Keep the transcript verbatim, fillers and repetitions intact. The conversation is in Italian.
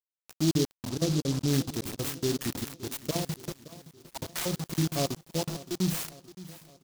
furono gradualmente trasferiti più tardi oggi al campus